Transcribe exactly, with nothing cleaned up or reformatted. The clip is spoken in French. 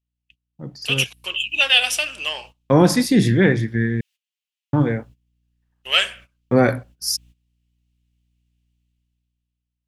Hop, Toi, ça. tu continues d'aller à la salle? Non. Oh, si, si, j'y vais, j'y vais. Ouais. Ouais. Ouais.